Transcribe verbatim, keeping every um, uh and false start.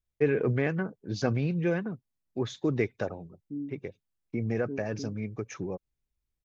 फिर मैं ना जमीन जो है ना उसको देखता रहूंगा, हम्म। ठीक है, कि मेरा पैर ठीक है। जमीन को छुआ,